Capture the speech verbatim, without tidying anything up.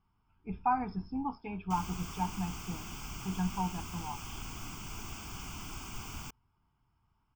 It fires a single-stage rocket with jackknife fins, which unfold after launch.